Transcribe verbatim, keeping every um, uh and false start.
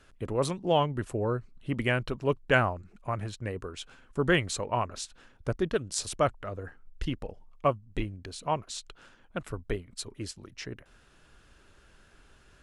It wasn't long before he began to look down on his neighbors for being so honest that they didn't suspect other people of being dishonest and for being so easily cheated.